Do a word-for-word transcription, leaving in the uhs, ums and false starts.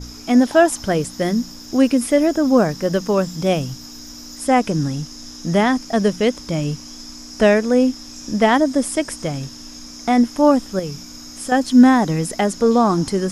In the first place, then, we consider the work of the fourth day. Secondly, that of the fifth day. Thirdly, that of the sixth day. And fourthly, such matters as belong to the